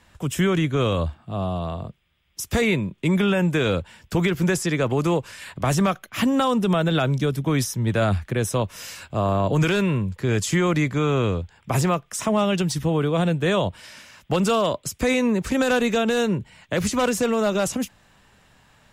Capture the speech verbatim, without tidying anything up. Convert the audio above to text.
주요 리그 어, 스페인, 잉글랜드, 독일 분데스리가 모두 마지막 한 라운드만을 남겨두고 있습니다. 그래서 어, 오늘은 그 주요 리그 마지막 상황을 좀 짚어보려고 하는데요. 먼저 스페인 프리메라 리가는 에프씨 바르셀로나가 삼십